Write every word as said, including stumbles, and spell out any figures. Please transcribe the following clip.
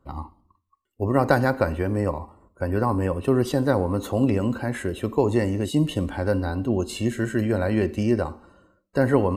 啊。我不知道大家感觉没有，感觉到没有，就是现在我们从零开始去构建一个新品牌的难度其实是越来越低的，但是我们